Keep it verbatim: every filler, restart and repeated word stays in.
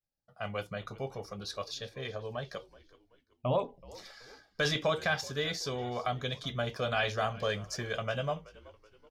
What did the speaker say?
I'm with Michael Bockel from the Scottish F A. Hello, Michael. Hello. Busy podcast today, so I'm going to keep Michael and I's rambling to a minimum.